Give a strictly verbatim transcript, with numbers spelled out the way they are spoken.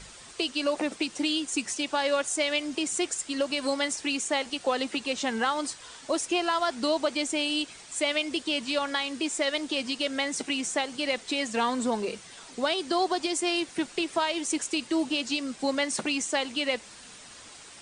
Kilo, तिरेपन, पैंसठ और छिहत्तर किलो के वुमेन्स फ्री स्टाइल की क्वालिफिकेशन राउंड्स। उसके अलावा दो बजे से ही सत्तर केजी और सत्तानवे केजी के मेंस फ्री स्टाइल की रेपचेज राउंड्स होंगे। वहीं दो बजे से ही पचपन, बासठ केजी वुमेन्स फ्री स्टाइल की रेप